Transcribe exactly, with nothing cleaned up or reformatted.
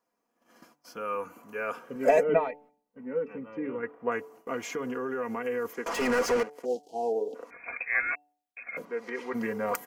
So yeah. At other, night. And the other thing night, too, yeah. like like I was showing you earlier on my A R fifteen, that's only full power. That'd be, it wouldn't be enough.